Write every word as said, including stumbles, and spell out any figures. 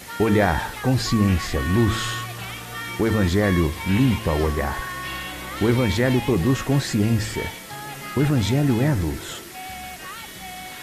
Olhar, consciência, luz. O Evangelho limpa o olhar. O Evangelho produz consciência. O Evangelho é luz.